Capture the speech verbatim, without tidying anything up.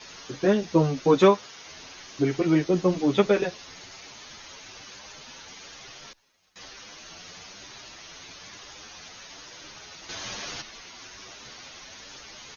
सकते, तुम पूछो। बिल्कुल बिल्कुल, तुम पूछो पहले।